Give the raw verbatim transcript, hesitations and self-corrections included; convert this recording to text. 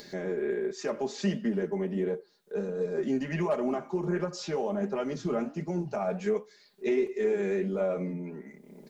eh, sia possibile, come dire, eh, individuare una correlazione tra la misura anticontagio e eh, il, um,